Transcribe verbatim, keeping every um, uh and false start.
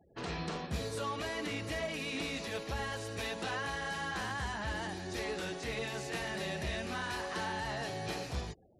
So many days you passed me by, till the tears standing in my eyes.